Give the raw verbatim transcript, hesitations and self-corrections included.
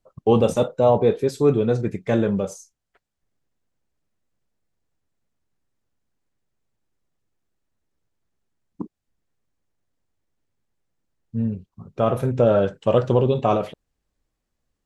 اوضه ثابته ابيض في اسود والناس بتتكلم بس. امم تعرف انت اتفرجت برضو انت على